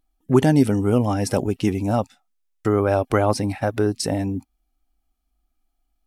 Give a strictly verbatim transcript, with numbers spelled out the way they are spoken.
we don't even realize that we're giving up through our browsing habits and